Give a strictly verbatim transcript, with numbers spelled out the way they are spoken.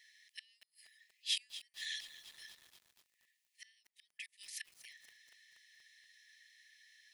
human, the wonderful thing.